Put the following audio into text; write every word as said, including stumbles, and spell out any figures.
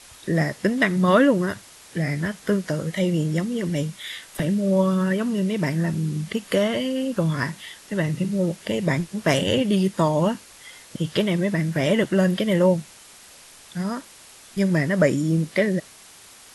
là tính năng mới luôn á, là nó tương tự, thay vì giống như mình phải mua, giống như mấy bạn làm thiết kế đồ họa, mấy bạn phải mua một cái bản vẽ digital á, thì cái này mấy bạn vẽ được lên cái này luôn đó. Nhưng mà nó bị cái